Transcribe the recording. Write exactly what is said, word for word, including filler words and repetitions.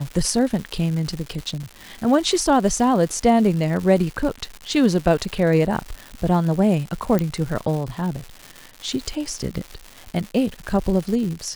The servant came into the kitchen, and when she saw the salad standing there ready cooked, she was about to carry it up, but on the way, according to her old habit, she tasted it and ate a couple of leaves.